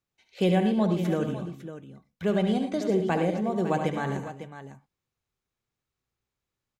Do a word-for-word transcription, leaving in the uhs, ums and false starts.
Jerónimo di Florio, provenientes del Palermo de Guatemala.